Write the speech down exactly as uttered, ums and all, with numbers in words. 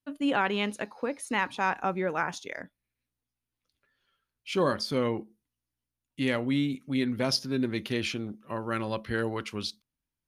Give the audience a quick snapshot of your last year. Sure. So, yeah, we we invested in a vacation uh, rental up here, which was